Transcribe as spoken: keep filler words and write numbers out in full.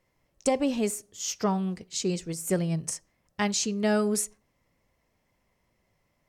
Debbie is strong, she is resilient, and she knows